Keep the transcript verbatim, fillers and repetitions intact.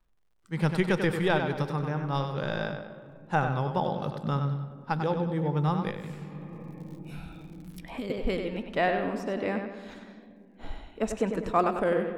Vi kan tycka att det är för jävligt att han lämnar eh, Hanna och barnet, men han gör det ju av en anledning. Hej, hej nickar, hon säger det. Jag ska inte tala för